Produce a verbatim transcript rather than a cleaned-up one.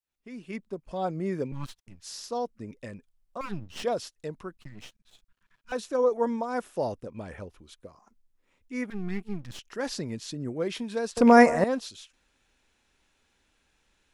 he heaped upon me the most insulting and unjust imprecations, as though it were my fault that my health was gone, even making distressing insinuations as to my ancestry.